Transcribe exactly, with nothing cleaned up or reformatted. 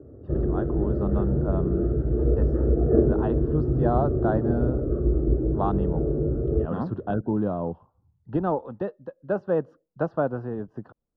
nicht mit dem Alkohol, sondern ähm, es beeinflusst ja deine Wahrnehmung. Ja, aber ja? Das tut Alkohol ja auch. Genau, und de, de, das wäre jetzt, das war das jetzt